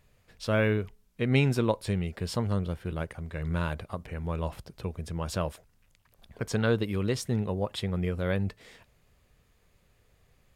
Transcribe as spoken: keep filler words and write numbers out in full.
So it means a lot to me because sometimes I feel like I'm going mad up here in my loft talking to myself. But to know that you're listening or watching on the other end